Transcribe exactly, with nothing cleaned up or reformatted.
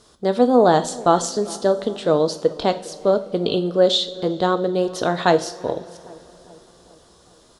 Nevertheless, Boston still controls the textbook in English and dominates our high schools.